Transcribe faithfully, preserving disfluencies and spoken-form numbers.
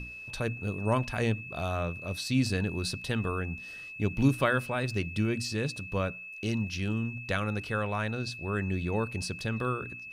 type, wrong type of, of season. It was September, and you know, blue fireflies, they do exist, but in June down in the Carolinas, we're in New York in September.